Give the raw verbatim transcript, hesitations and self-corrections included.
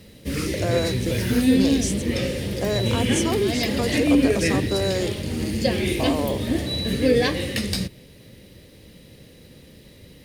tych miejsc. A co jeśli chodzi o te osoby, o